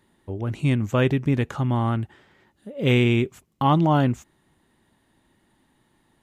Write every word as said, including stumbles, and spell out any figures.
when he invited me to come on a online